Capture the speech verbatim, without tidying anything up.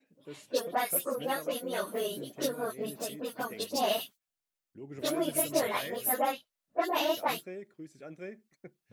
Đội bạn sẽ cùng nhau tìm hiểu về những trường hợp mình thấy tiêm phòng cho trẻ. Chúng mình sẽ trở lại ngay sau đây. Bye bye.